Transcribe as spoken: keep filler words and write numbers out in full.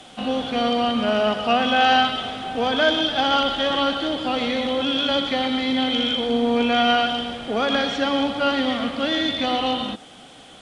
ربك وما قلى وللآخرة خير لك من الأولى ولسوف يعطيك ربك